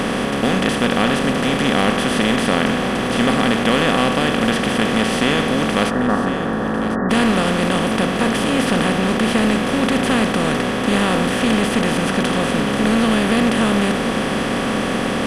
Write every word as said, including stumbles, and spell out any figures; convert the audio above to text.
Und es wird alles mit B B R zu sehen sein. Sie machen eine tolle Arbeit und es gefällt mir sehr gut, was sie machen. Dann waren wir noch auf der PAX East und hatten wirklich eine gute Zeit dort. Wir haben viele Citizens getroffen. In unserem Event haben wir